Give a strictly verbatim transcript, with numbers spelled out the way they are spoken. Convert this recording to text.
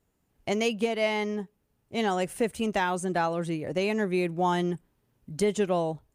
and they get in, you know, like fifteen thousand dollars a year. They interviewed one digital